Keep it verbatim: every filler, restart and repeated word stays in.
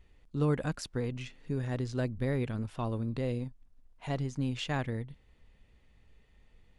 Lord Uxbridge, who had his leg buried on the following day, had his knee shattered.